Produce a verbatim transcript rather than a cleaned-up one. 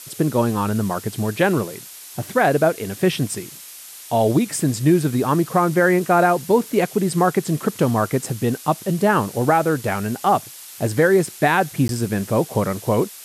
what's been going on in the markets more generally, a thread about inefficiency. All week since news of the Omicron variant got out, both the equities markets and crypto markets have been up and down, or rather down and up, as various bad pieces of info, quote-unquote,